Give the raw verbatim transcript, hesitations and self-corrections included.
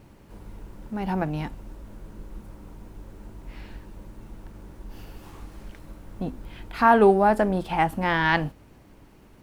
ทำไมทำแบบนี้นี่ถ้ารู้ว่าจะมีแคสงาน